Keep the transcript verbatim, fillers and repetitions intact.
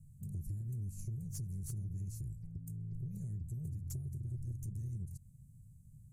of having assurance of your salvation. We are going to talk about that today.